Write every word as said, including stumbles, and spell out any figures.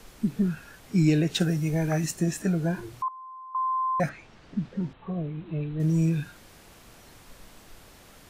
Uh-huh. Y el hecho de llegar a este, este lugar, uh-huh. el, el venir